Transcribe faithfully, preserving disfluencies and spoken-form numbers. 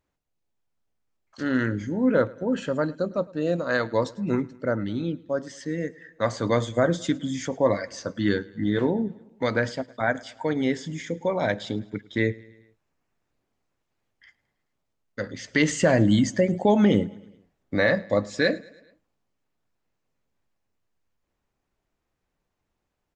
Hum, jura? Poxa, vale tanto a pena. É, eu gosto muito. Pra mim, pode ser. Nossa, eu gosto de vários tipos de chocolate, sabia? E eu, modéstia à parte, conheço de chocolate, hein? Porque não, especialista em comer, né? Pode ser?